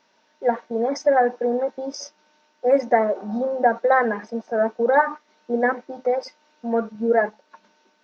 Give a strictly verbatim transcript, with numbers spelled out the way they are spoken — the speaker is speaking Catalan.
La finestra del primer pis és de llinda plana sense decorar i l'ampit és motllurat.